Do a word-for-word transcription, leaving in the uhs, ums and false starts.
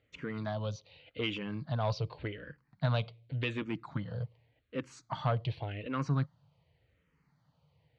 screen that was Asian and also queer and like visibly queer. It's hard to find. And also like